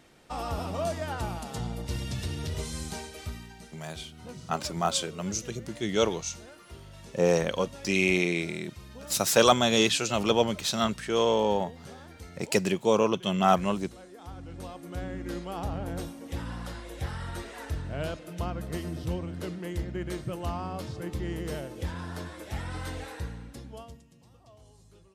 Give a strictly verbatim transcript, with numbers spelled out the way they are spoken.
Αν θυμάσαι, νομίζω το είχε πει και ο Γιώργος, ε, ότι θα θέλαμε ίσως να βλέπαμε και σε έναν πιο ε, κεντρικό ρόλο τον Άρνολντ.